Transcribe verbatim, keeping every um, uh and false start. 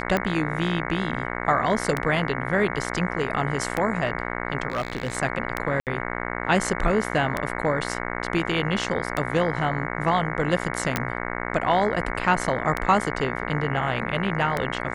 W V B are also branded very distinctly on his forehead, interrupted a second equerry. I suppose them, of course, to be the initials of Wilhelm von Berlifitzing, but all at the castle are positive in denying any knowledge of